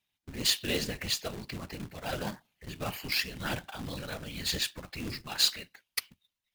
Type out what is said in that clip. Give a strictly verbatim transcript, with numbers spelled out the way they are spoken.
Després d'aquesta última temporada, es va fusionar amb el Granollers Esportius Bàsquet.